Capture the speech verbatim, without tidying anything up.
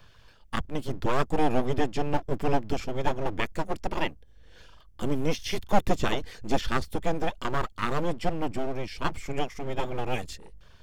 আপনি কি দয়া করে রোগীদের জন্য উপলব্ধ সুবিধাগুলো ব্যাখ্যা করতে পারেন? আমি নিশ্চিত করতে চাই যে স্বাস্থ্যকেন্দ্রে আমার আরামের জন্য জরুরি সব সুযোগ সুবিধাগুলো রয়েছে।